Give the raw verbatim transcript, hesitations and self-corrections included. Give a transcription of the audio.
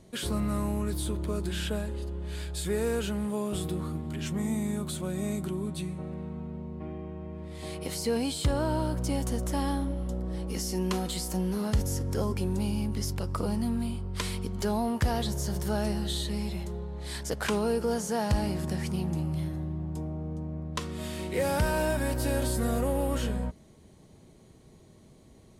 Вышла на улицу подышать свежим воздухом, прижми ее к своей груди. Я все еще где-то там, если ночи становятся долгими, беспокойными, и дом кажется вдвое шире. Закрой глаза и вдохни меня. Я ветер снаружи,